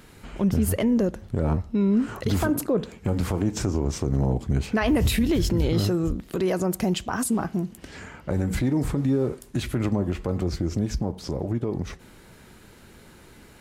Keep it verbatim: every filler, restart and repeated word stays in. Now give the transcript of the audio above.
Und wie es endet. Ja. Hm. Ich du, fand's gut. Ja, und du verrätst ja sowas dann immer auch nicht. Nein, natürlich nicht. Ja. Das würde ja sonst keinen Spaß machen. Eine Empfehlung von dir. Ich bin schon mal gespannt, was wir das nächste Mal, ob es auch wieder um